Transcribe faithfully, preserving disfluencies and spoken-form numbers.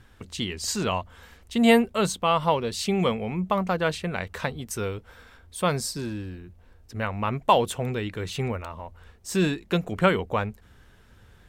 解释啊。今天二十八号的新闻，我们帮大家先来看一则算是怎么样蛮爆冲的一个新闻啦、啊、是跟股票有关。